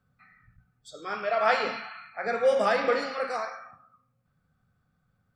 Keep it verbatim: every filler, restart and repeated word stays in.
सलमान मेरा भाई है, अगर वो भाई बड़ी उम्र का है